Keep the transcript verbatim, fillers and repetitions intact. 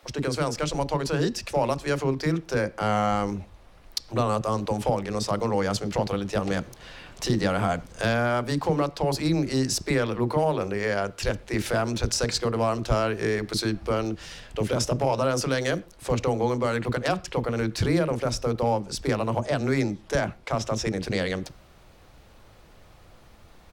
stycken svenskar som har tagit sig hit, kvalat via Full Tilt. Eh, bland annat Anton Fahlgren och Sargon Roya som vi pratade lite grann med tidigare här. Eh, vi kommer att ta oss in i spellokalen. Det är trettiofem till trettiosex grader varmt här eh, på Cypern. De flesta badar än så länge. Första omgången började klockan ett. Klockan är nu tre. De flesta av spelarna har ännu inte kastat sig in i turneringen.